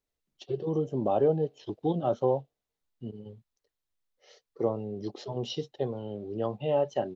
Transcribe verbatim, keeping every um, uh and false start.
제도를 좀 마련해 주고 나서 음 그런 육성 시스템을 운영해야 하지 않나